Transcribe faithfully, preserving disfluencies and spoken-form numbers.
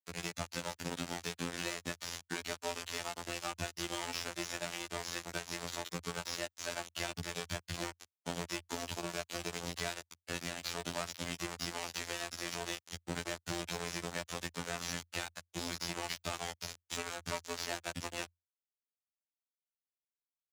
Les battements pour demander de l'aide. Le capot de Kieran ouvrira pas dimanche. Des salariés dans cette bâtiment au centre commercial Salamka près de Papillon ont voté contre l'ouverture dominicale. La direction droite qui vidéo dimanche du ménage des journées où le maire peut autoriser l'ouverture des commerces jusqu'à douze dimanches par an. Selon le plan social patronien.